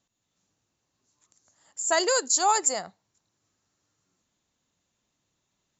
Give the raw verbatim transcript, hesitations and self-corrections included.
салют джоди